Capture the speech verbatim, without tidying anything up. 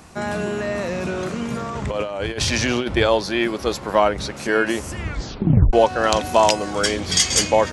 But uh, yeah, she's usually at the L Z with us providing security, walking around following the Marines, embarking